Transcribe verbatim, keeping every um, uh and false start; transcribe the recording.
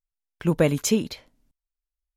Globalitet.